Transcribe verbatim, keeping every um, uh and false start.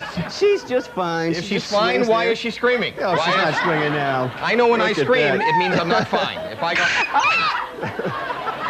She's just fine. If she she's fine, why there. is she screaming? Oh, why she's not screaming now. I know when Look I scream, that. it means I'm not fine. If I go...